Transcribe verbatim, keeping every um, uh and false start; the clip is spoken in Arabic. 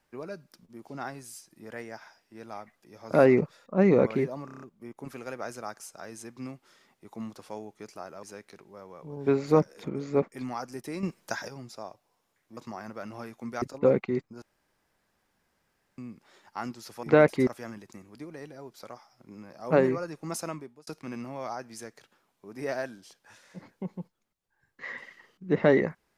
الولد بيكون عايز يريح، يلعب، يهزر. ايوه ايوه وولي اكيد. الأمر بيكون في الغالب عايز العكس، عايز ابنه يكون متفوق، يطلع الأول، يذاكر و و و بالظبط بالظبط. فالمعادلتين تحقيقهم صعب. بنقط معينة بقى إن هو يكون بيعرف ده يطلع، اكيد. عنده صفات ده الولد اكيد. تعرف يعمل الاتنين، ودي قليلة قوي بصراحة. إن- أو إن ايوه الولد يكون مثلا بيتبسط من إن هو قاعد بيذاكر، ودي أقل. دي حقيقة.